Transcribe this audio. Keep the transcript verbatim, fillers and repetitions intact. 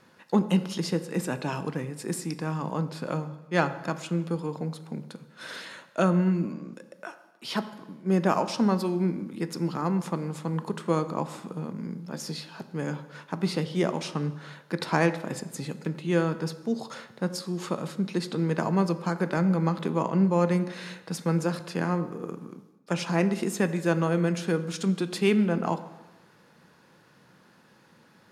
Und endlich, jetzt ist er da oder jetzt ist sie da und äh, ja, gab schon Berührungspunkte. Ähm, ich habe mir da auch schon mal so jetzt im Rahmen von, von Good Work auf, ähm, weiß ich, habe ich ja hier auch schon geteilt, weiß jetzt nicht, ob mit dir das Buch dazu veröffentlicht und mir da auch mal so ein paar Gedanken gemacht über Onboarding, dass man sagt, ja, wahrscheinlich ist ja dieser neue Mensch für bestimmte Themen dann auch